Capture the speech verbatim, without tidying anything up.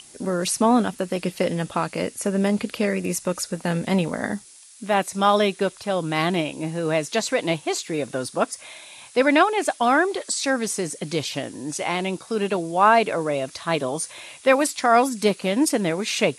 were small enough that they could fit in a pocket, so the men could carry these books with them anywhere. That's Molly Guptill Manning, who has just written a history of those books. They were known as Armed Services Editions and included a wide array of titles. There was Charles Dickens and there was Shakespeare.